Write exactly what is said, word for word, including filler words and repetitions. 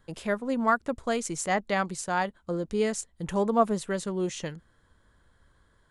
and carefully marked the place he sat down beside Alypius and told him of his resolution.